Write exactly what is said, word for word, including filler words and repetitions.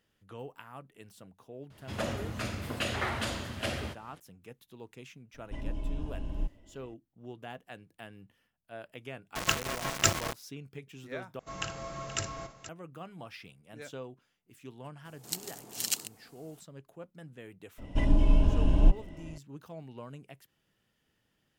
Go out in some cold temperatures, the dots, and get to the location you try to get to. And so will that and and uh, again, I've been around, I've seen pictures of yeah. those dogs. Never gun mushing, and yeah. so if you learn how to do that, you can control some equipment very differently. So all of these, we call them learning experiences.